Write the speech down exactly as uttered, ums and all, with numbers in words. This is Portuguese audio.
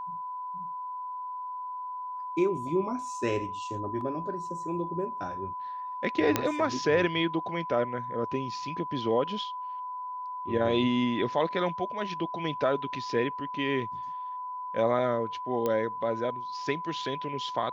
Eu vi uma série de Chernobyl, mas não parecia ser um documentário. É que Era uma é é uma série série mesmo. meio documentário, né? Ela tem cinco episódios. E Uhum. aí eu falo que ela é um pouco mais de documentário do que série, porque ela, tipo, é baseado cem por cento nos fatos